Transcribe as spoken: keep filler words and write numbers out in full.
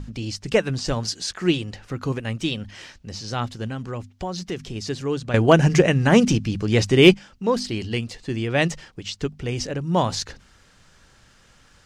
these to get themselves screened for COVID nineteen. This is after the number of positive cases rose by one hundred ninety people yesterday, mostly linked to the event, which took place at a mosque.